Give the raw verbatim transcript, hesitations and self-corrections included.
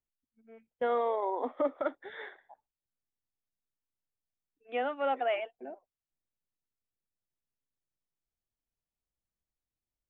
No, yo no puedo creerlo.